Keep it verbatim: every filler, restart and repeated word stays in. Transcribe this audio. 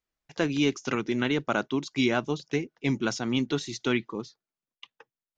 Esta guía extraordinaria para tours guiados de emplazamientos históricos.